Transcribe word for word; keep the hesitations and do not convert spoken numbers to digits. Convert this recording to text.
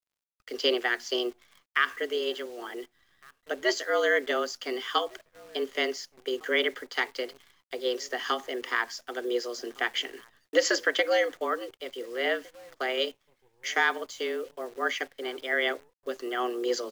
containing vaccine after the age of one, but this earlier dose can help infants be greater protected against the health impacts of a measles infection. This is particularly important if you live, play, travel to, or worship in an area with known measles